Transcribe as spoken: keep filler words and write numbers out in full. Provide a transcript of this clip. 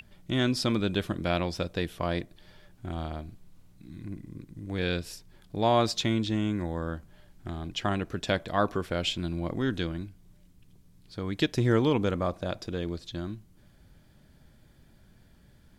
and some of the different battles that they fight uh, with laws changing or um, trying to protect our profession and what we're doing. So we get to hear a little bit about that today with Jim.